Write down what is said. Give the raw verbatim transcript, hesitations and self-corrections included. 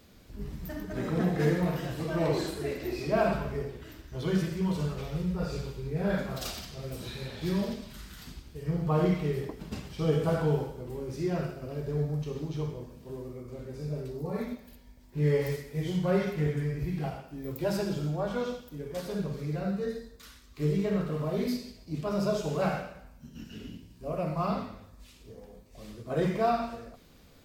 de cómo queremos nosotros llegar, porque nosotros insistimos en herramientas y oportunidades para, para la superación en un país que yo destaco, como decía, la verdad que tengo mucho orgullo por, por lo que representa el Uruguay, que es un país que identifica lo que hacen los uruguayos y lo que hacen los migrantes que eligen nuestro país y pasa a ser su hogar. De ahora en más, cuando te parezca,